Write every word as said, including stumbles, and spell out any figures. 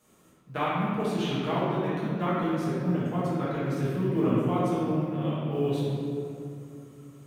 Dar nu pot să-și-l caute decât dacă li se pune în față, dacă li se flutură în față un o s